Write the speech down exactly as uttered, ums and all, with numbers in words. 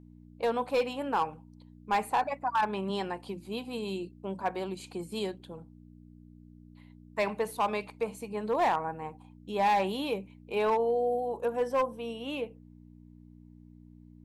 Eu não queria ir, não. Mas sabe aquela menina que vive com cabelo esquisito? Tem um pessoal meio que perseguindo ela, né? E aí eu, eu resolvi ir